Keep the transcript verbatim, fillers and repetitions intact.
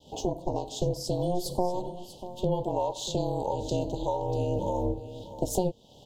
to a collection senior squad. If you want to watch show, I did the Halloween on the same